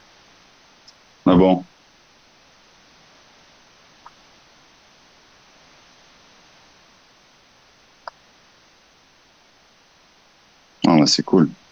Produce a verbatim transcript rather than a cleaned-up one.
Ah bon? Ah, bah, c'est cool.